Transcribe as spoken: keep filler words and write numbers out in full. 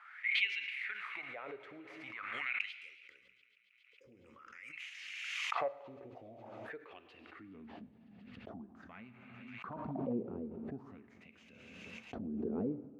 Hier sind fünf geniale Tools, die dir monatlich Geld bringen. Tool Nummer eins, ChatGPT für Content Creation. Tool zwei, Copy A I für Sales-Texte. Tool drei,